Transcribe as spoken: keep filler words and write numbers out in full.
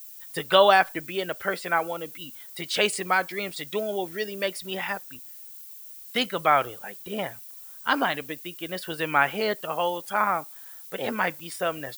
to go after being the person I want to be, to chasing my dreams, to doing what really makes me happy. Think about it. Like, damn, I might have been thinking this was in my head the whole time, but it might be something that's